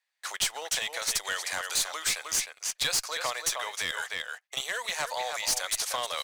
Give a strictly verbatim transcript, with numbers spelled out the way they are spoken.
which will take us to where we have the solutions. Just click on it to go there. And here we have all these steps to follow.